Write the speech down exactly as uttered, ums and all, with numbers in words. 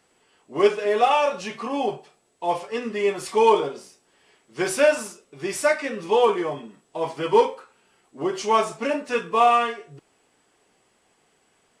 with a large group of Indian scholars. This is the second volume of the book, which was printed by